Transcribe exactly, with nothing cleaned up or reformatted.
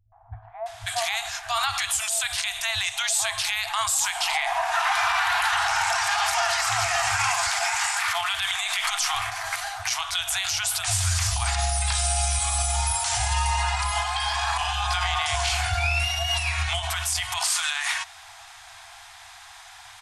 Vrai, pendant que tu me secrétais les deux secrets en secret. Bon là, Dominique, écoute, je vais, je vais te le dire juste une seule fois. Oh, Dominique, mon petit porcelain.